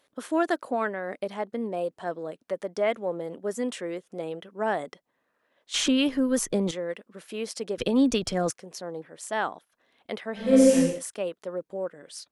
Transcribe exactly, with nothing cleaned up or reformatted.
Before the coroner, it had been made public that the dead woman was in truth named Rudd. She who was injured refused to give any details concerning herself, and her history escaped the reporters.